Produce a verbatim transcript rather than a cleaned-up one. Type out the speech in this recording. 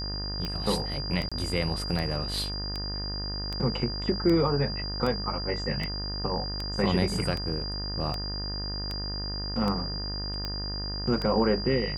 いいかもしれないね。犠牲も少ないだろうし。でも結局あれだよね、外部から返したよね。その最終的には。そのね、スザクは。うん。スザクが折れて、